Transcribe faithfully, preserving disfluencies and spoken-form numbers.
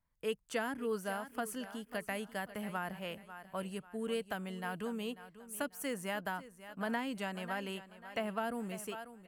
ایک چار روزہ فصل کی کٹائی کا تہوار ہے اور یہ پورے تمل ناڈو میں سب سے زیادہ منائے جانے والے تہواروں میں سے